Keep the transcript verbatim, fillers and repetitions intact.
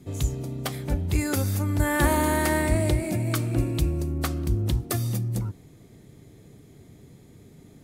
A beautiful night.